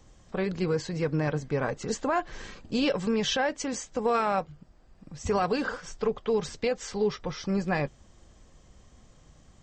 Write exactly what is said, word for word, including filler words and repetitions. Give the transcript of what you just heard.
справедливое судебное разбирательство и вмешательство силовых структур, спецслужб, уж не знаю,